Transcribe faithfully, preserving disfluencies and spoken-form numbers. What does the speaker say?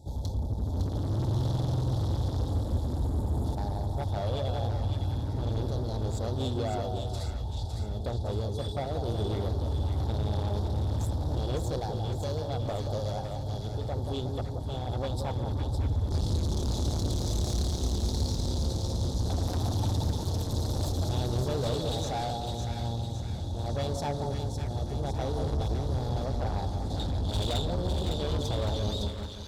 có thể những căn nhà này sẽ di dời trong thời gian sắp tới. Thì nhà nước sẽ làm những cái bờ kè, những cái công viên ven sông này. Những cái dãy nhà sàn ven sông chúng ta thấy vẫn rất là giống cái Sài Gòn